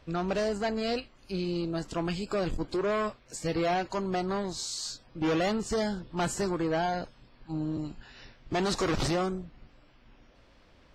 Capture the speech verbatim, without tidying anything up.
Mi nombre es Daniel y nuestro México del futuro sería con menos violencia, más seguridad, mmm, menos corrupción.